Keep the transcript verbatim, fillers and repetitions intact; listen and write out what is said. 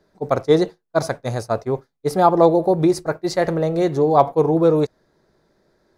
को परचेज कर सकते हैं साथियों। इसमें आप लोगों को बीस प्रैक्टिस सेट मिलेंगे जो आपको रूबरू